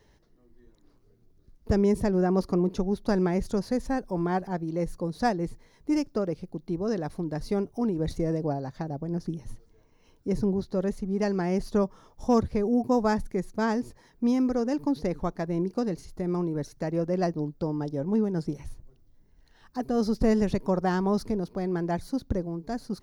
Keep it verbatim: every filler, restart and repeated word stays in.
También saludamos con mucho gusto al maestro César Omar Avilés González, director ejecutivo de la Fundación Universidad de Guadalajara. Buenos días. Y es un gusto recibir al maestro Jorge Hugo Vázquez Valls, miembro del Consejo Académico del Sistema Universitario del Adulto Mayor. Muy buenos días. A todos ustedes les recordamos que nos pueden mandar sus preguntas, sus